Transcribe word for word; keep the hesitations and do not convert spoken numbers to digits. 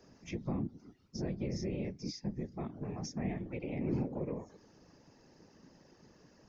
Juba zageze Addis Abeba mu masaha ya mbere ya nimugoroba